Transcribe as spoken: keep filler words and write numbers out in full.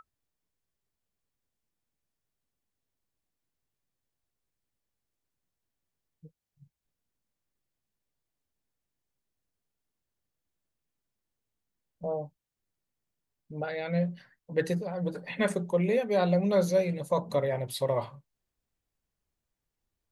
اه. ما يعني بتت... بت... احنا في الكلية بيعلمونا ازاي نفكر يعني بصراحة.